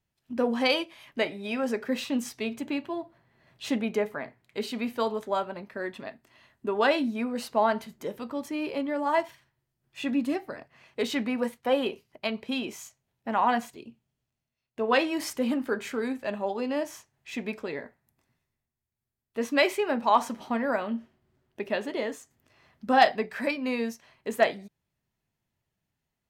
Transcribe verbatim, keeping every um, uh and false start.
The way that you as a Christian speak to people should be different. It should be filled with love and encouragement. The way you respond to difficulty in your life should be different. It should be with faith and peace and honesty. The way you stand for truth and holiness should be clear. This may seem impossible on your own, because it is, but the great news is that